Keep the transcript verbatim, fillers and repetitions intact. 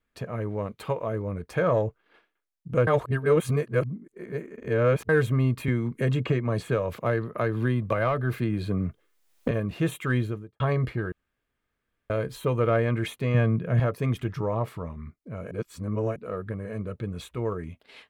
I want to, I want to tell, but it inspires me to educate myself. I I read biographies and and histories of the time period, uh, so that I understand. I have things to draw from. Uh, that's are going to end up in the story.